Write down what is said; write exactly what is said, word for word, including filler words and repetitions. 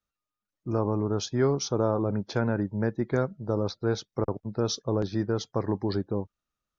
La valoració serà la mitjana aritmètica de les tres preguntes elegides per l'opositor.